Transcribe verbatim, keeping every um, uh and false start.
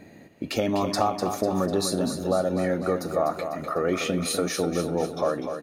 He came on top of former dissident Vladimir Gotovac and Croatian Social Liberal Party.